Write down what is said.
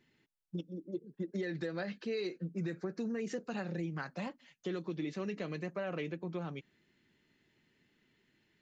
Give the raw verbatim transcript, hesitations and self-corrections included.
Y, y- y- y el tema es que, y después tú me dices para rematar que lo que utilizas únicamente es para reírte con tus amigos.